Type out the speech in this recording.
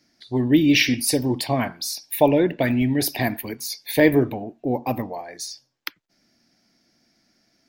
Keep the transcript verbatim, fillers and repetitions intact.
were reissued several times, followed by numerous pamphlets, favourable or otherwise.